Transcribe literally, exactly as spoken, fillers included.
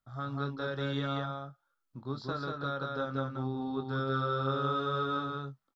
ਹੰਗ ਦਰਿਆ ਗੁਸਲ ਕਰਦਨ ਬੂਦ।